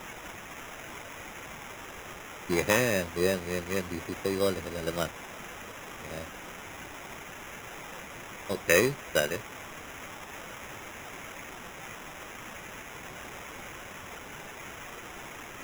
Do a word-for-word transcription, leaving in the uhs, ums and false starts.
Yan, yan, yan, yan. dieciséis goles el alemán. Yan. Ok, dale.